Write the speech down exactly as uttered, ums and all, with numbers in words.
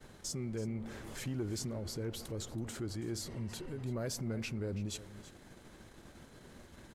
denn viele wissen auch selbst, was gut für sie ist und die meisten Menschen werden nicht